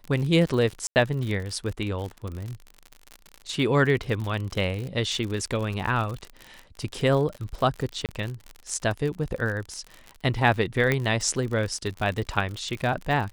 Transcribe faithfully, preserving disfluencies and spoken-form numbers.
When he had lived seven years with the old woman, she ordered him one day, as she was going out, to kill and pluck a chicken, stuff it with herbs, and have it very nicely roasted by the time she got back.